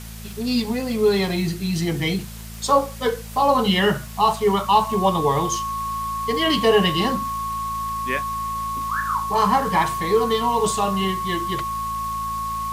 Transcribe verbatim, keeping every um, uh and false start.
E really, really an easy, easy indeed. So, the following year, after you after you won the Worlds, you nearly did it again. Yeah. Well, how did that feel? I mean, all of a sudden you you, you